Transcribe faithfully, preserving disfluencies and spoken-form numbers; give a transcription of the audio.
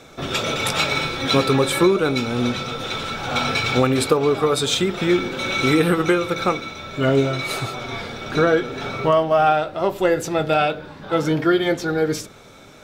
Not too much food, and, and when you stumble across a sheep, you, you get every bit of the cunt. Yeah, yeah. Great. Well, uh, hopefully some of that, those ingredients are maybe